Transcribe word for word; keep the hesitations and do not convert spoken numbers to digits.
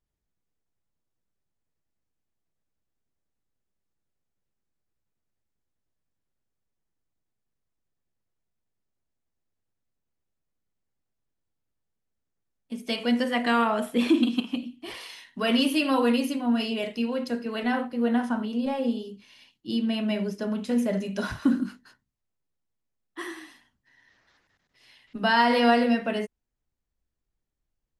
Este cuento se acabó, sí. Buenísimo, buenísimo, me divertí mucho, qué buena, qué buena familia y, y me, me gustó mucho el cerdito. Vale, vale, me parece.